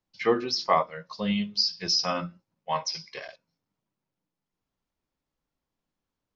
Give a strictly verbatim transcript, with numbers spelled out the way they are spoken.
George's father claims his son wants him dead.